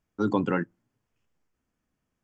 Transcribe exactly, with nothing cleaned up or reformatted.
el control.